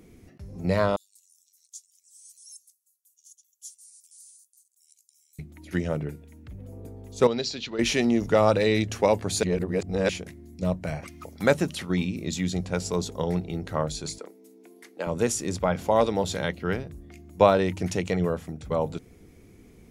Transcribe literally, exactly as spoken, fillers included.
now three hundred. So in this situation, you've got a twelve percent retention. Not bad. Method three is using Tesla's own in-car system. Now this is by far the most accurate, but it can take anywhere from twelve to